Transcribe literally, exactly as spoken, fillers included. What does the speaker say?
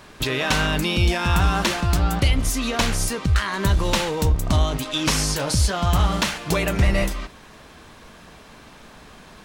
제안이야 댄스 연습 안 하고 어디 있었어? Wait a minute